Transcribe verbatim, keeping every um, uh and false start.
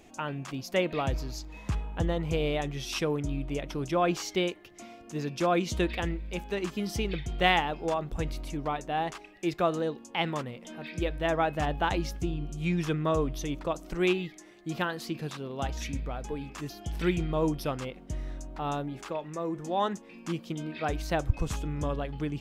and the stabilizers. And then here I'm just showing you the actual joystick. There's a joystick, and if the, you can see in the, there, what I'm pointing to right there, it's got a little M on it. Uh, yep, there, right there. That is the user mode. So you've got three. You can't see because of the light's too bright, but you, there's three modes on it. Um, you've got mode one. You can like set up a custom mode, like really